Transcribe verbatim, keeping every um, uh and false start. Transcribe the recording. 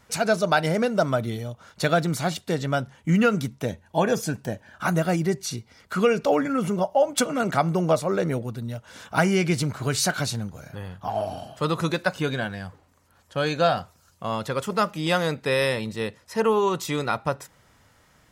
찾아서 많이 헤맨단 말이에요. 제가 지금 사십 대지만 유년기 때 어렸을 때 아 내가 이랬지 그걸 떠올리는 순간 엄청난 감동과 설렘이 오거든요. 아이에게 지금 그걸 시작하시는 거예요. 네. 어. 저도 그게 딱 기억이 나네요. 저희가 어, 제가 초등학교 이 학년 때 이제 새로 지은 아파트